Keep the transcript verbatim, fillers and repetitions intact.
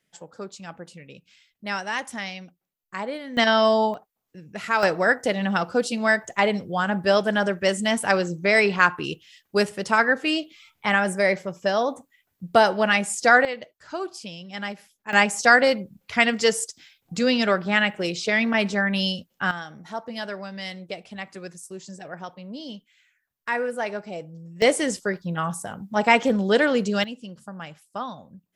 actual coaching opportunity. Now at that time, I didn't know how it worked. I didn't know how coaching worked. I didn't want to build another business. I was very happy with photography and I was very fulfilled. But when I started coaching and I, and I started kind of just doing it organically, sharing my journey, um, helping other women get connected with the solutions that were helping me, I was like, okay, this is freaking awesome. Like I can literally do anything from my phone.